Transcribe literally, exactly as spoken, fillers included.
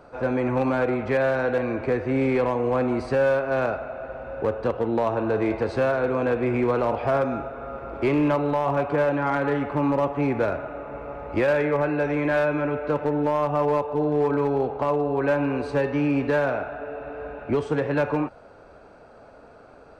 منهما رجالا كثيرا ونساء واتقوا الله الذي تساءلون به والأرحام إن الله كان عليكم رقيبا يا أيها الذين آمنوا اتقوا الله وقولوا قولا سديدا يصلح لكم